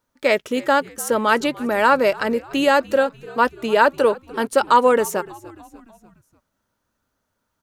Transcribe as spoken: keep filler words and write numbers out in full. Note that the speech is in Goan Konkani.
कॅथलिकांक समाजीक मेळावे आनी तियात्र वा तियात्रो हांचो आवड आसा.